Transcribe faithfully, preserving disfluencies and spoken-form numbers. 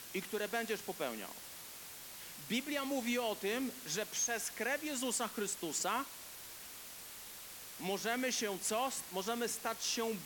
i które będziesz popełniał. Biblia mówi o tym, że przez krew Jezusa Chrystusa możemy się co? Możemy stać się